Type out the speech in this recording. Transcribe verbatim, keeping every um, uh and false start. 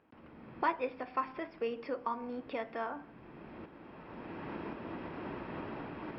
What is the fastest way to Omni Theatre?